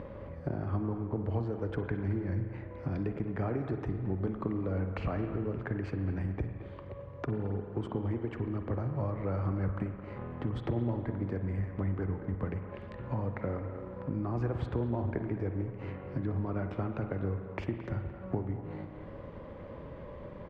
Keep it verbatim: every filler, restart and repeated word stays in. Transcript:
हम लोगों को बहुत ज़्यादा चोटें नहीं आई, लेकिन गाड़ी जो थी वो बिल्कुल ड्राइवेबल कंडीशन में नहीं थी, तो उसको वहीं पे छोड़ना पड़ा और हमें अपनी जो स्टोन माउंटेन की जर्नी है वहीं पे रोकनी पड़ी। और ना सिर्फ स्टोन माउंटेन की जर्नी, जो हमारा अटलांटा का जो ट्रिप था वो भी